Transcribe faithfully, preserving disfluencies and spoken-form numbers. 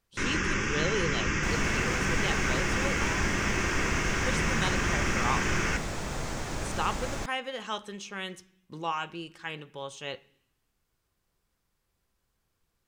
he could really, like, if he was to get votes right now, push the Medicare for all. Stop with the private health insurance lobby kind of bullshit.